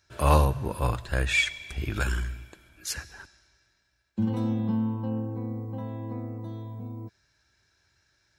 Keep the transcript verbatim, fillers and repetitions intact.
آب و آتش پیوند زدم.